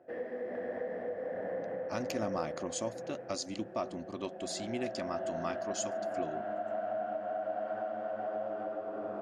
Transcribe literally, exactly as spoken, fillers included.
Anche la Microsoft ha sviluppato un prodotto simile chiamato Microsoft Flow.